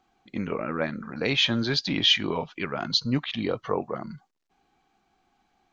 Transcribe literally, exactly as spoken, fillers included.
Indo-Iran relations is the issue of Iran's nuclear program.